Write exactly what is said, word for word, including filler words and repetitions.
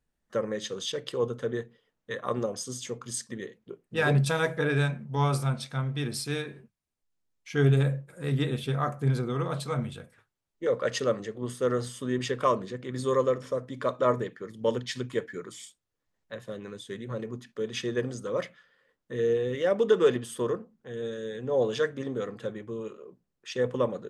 aktarmaya çalışacak ki o da tabii e, anlamsız, çok riskli bir Yani durum. Çanakkale'den, Boğaz'dan çıkan birisi şöyle Ege, şey, Akdeniz'e doğru açılamayacak. Yok, açılamayacak. Uluslararası su diye bir şey kalmayacak. E biz oralarda tatbikatlar da yapıyoruz. Balıkçılık yapıyoruz. Efendime söyleyeyim. Hani bu tip böyle şeylerimiz de var. E, ya bu da böyle bir sorun. E, ne olacak bilmiyorum tabii. Bu şey yapılamadı.